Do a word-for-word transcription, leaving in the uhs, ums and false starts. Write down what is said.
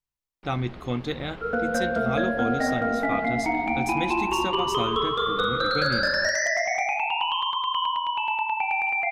Damit konnte er die zentrale Rolle seines Vaters als mächtigster Vasall der Krone übernehmen.